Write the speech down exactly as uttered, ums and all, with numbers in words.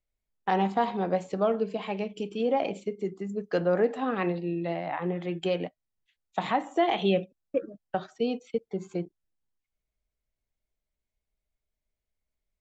انا فاهمة، بس برضو في حاجات كتيرة الست بتثبت جدارتها عن ال... عن الرجالة. فحاسة هي بتفرق من شخصية ست الست.